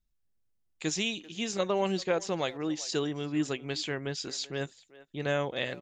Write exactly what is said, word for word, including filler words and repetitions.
Because he he's another one who's got some like really silly movies like Mister and Missus Smith, you know, and